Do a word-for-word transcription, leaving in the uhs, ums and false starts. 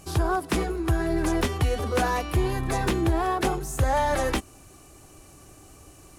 Жовті мальви під блакитним небом серед